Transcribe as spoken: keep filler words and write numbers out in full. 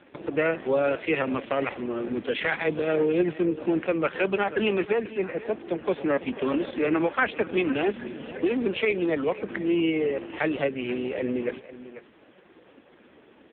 وفيها مصالح متشعبة ويمكن تكون ثم خبرة. أعطيني مازال للأسف تنقصنا في تونس لأن ما وقعش تكوين الناس ويمكن شيء من الوقت لحل هذه الملف.